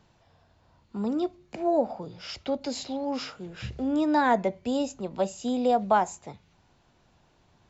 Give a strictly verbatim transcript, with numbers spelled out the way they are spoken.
мне похуй что ты слушаешь не надо песни василия басты